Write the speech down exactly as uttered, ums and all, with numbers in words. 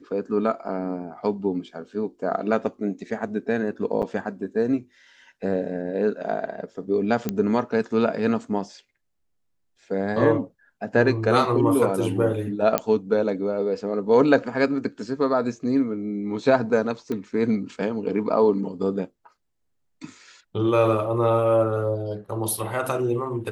فقالت له لا حب ومش عارف ايه وبتاع. قال لها طب انت في حد تاني؟ قالت له اه في حد تاني. آه، آه، فبيقول لها في الدنمارك؟ قالت له لا هنا في مصر. فاهم؟ اه. اتاري مم، لا الكلام انا ما كله على خدتش ابوه. بالي. لا خد بالك بقى يا باشا، انا بقول لك في حاجات بتكتشفها بعد سنين من مشاهدة نفس الفيلم. فاهم؟ غريب قوي الموضوع ده. لا لا انا كمسرحيات عادل امام